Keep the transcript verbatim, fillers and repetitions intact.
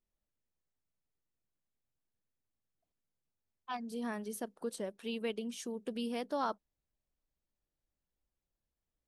हाँ जी, हाँ जी, सब कुछ है, प्री वेडिंग शूट भी है तो आप।